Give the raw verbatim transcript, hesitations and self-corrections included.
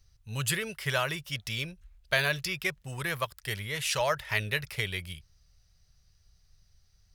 مجرم کھلاڑی کی ٹیم پینلٹی کے پورے وقت کے لیے شارٹ ہینڈڈ کھیلے گی۔